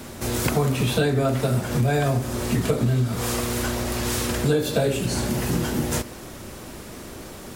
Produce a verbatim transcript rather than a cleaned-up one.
What did you say about the valve you're putting in the lift station?